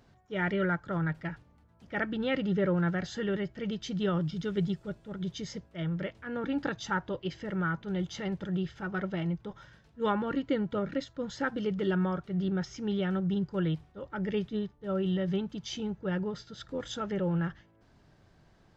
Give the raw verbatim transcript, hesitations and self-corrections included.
Diario La Cronaca. I carabinieri di Verona verso le ore tredici di oggi, giovedì quattordici settembre, hanno rintracciato e fermato nel centro di Favar Veneto l'uomo ritenuto responsabile della morte di Massimiliano Bincoletto, aggredito il venticinque agosto scorso a Verona